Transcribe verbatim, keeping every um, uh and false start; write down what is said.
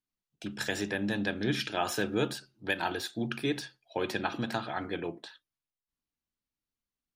Die Präsidentin der Milchstraße wird, wenn alles gut geht, heute Nachmittag angelobt.